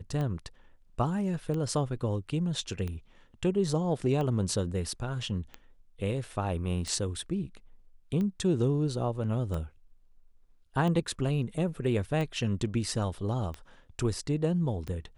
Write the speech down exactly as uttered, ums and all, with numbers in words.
attempt by a philosophical chemistry to resolve the elements of this passion, if I may so speak, into those of another, and explain every affection to be self-love, twisted and moulded